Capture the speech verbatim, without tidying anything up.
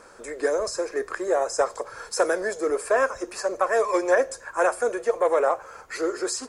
du gain, ça je l'ai pris à Sartre. Ça m'amuse de le faire, et puis ça me paraît honnête, à la fin de dire, ben voilà, je, je cite